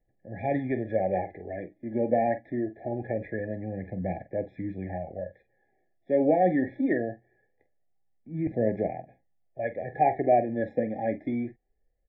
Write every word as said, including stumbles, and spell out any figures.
or how do you get a job after, right? You go back to your home country and then you want to come back. That's usually how it works. So while you're here, you for a job. Like I talk about in this thing, I T,